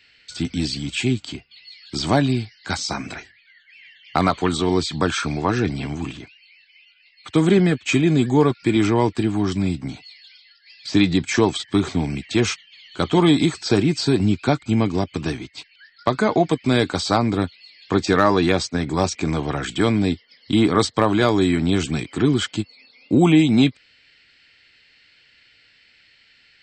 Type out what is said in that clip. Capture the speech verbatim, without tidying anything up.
из ячейки звали Кассандрой. Она пользовалась большим уважением в Улье. В то время пчелиный город переживал тревожные дни. Среди пчел вспыхнул мятеж, который их царица никак не могла подавить. Пока опытная Кассандра протирала ясные глазки новорожденной и расправляла ее нежные крылышки, улей не